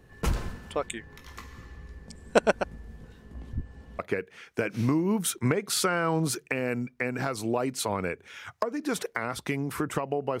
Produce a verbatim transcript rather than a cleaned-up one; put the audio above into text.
Fuck you. Bucket that moves, makes sounds, and and has lights on it. Are they just asking for trouble by